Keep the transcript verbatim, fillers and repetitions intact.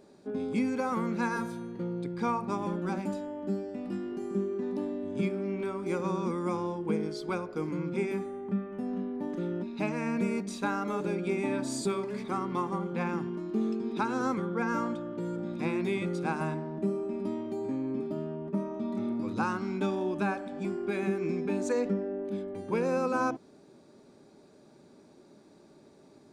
You don't have to call or write. You know you're always welcome here, any time of the year. So come on down, I'm around anytime. Well, I know that you've been busy. Well, I